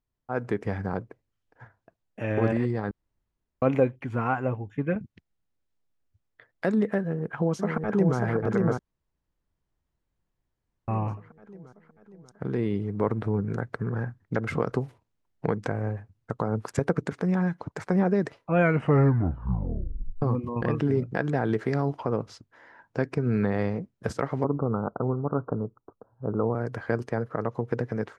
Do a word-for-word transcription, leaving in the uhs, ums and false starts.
عدت يعني عدت. آه. ودي يعني والدك زعق لك وكده؟ قال لي أنا هو صراحة قال لي هو صراحة ما قال لي لما ما اه. قال لي برضه انك ما ده مش وقته. وانت أنا كنت ساعتها كنت في تانية كنت في تانية اعدادي. اه يعني فاهمه. اه اللي هو قال غلط لي يعني. قال لي على اللي فيها وخلاص. لكن آه، الصراحة برضه انا اول مرة كانت اللي هو دخلت يعني في علاقة وكده كانت